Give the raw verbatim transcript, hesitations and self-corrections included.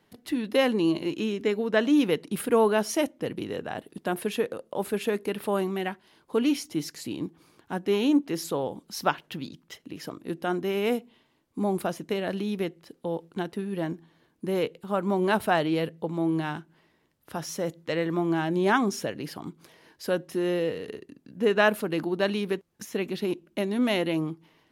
Tudelning i det goda livet ifrågasätter vi det där. Utan försö- och försöker få en mer holistisk syn. Att det är inte så svartvitt. Liksom, utan det är mångfacetterat. Livet och naturen. Det har många färger och många facetter. Eller många nyanser liksom. Så att eh, det är därför det goda livet sträcker sig ännu mer än